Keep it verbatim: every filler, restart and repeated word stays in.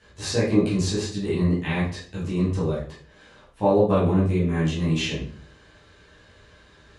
The second consisted in an act of the intellect, followed by one of the imagination.